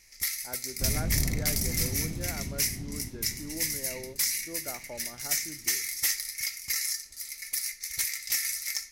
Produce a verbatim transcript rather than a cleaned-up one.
Adzodala sia geɖewo nye ame siwo dze si wo nɔewo tso gaxɔme hafi do.